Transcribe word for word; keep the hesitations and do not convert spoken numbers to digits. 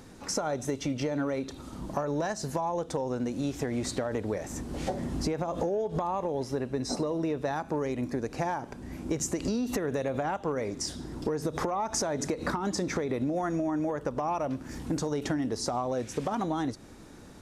Oxides that you generate are less volatile than the ether you started with. So you have old bottles that have been slowly evaporating through the cap. It's the ether that evaporates, whereas the peroxides get concentrated more and more and more at the bottom until they turn into solids. The bottom line is